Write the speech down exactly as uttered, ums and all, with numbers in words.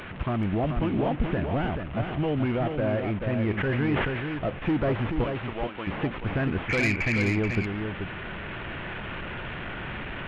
Timing one point one percent. Wow, a small move up uh, in ten-year treasuries, up two basis points to one point six percent. Australian ten-year yields.